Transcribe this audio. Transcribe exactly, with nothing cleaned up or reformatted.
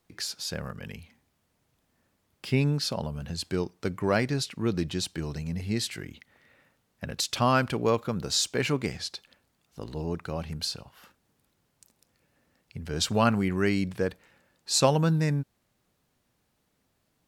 ceremony. King Solomon has built the greatest religious building in history, and it's time to welcome the special guest, the Lord God himself. In verse one we read that Solomon then